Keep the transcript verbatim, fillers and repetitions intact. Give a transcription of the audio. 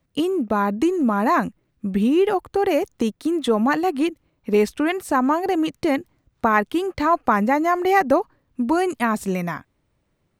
ᱤᱧ ᱵᱟᱨ ᱫᱤᱱ ᱢᱟᱲᱟᱝ ᱵᱷᱤᱲ ᱚᱠᱛᱚᱨᱮ ᱛᱤᱠᱤᱱ ᱡᱚᱢᱟᱜ ᱞᱟᱹᱜᱤᱫ ᱨᱮᱥᱴᱩᱨᱮᱱᱴ ᱥᱟᱢᱟᱝ ᱨᱮ ᱢᱤᱫᱴᱟᱝ ᱯᱟᱨᱠᱤᱝ ᱴᱷᱟᱶ ᱯᱟᱸᱡᱟ ᱧᱟᱢ ᱨᱮᱭᱟᱜ ᱫᱚ ᱵᱟᱹᱧ ᱟᱸᱥ ᱞᱮᱱᱟ ᱾